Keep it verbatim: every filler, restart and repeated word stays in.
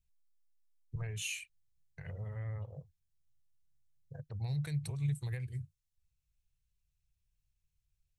ماشي. آه... طب ممكن تقول لي في مجال ايه؟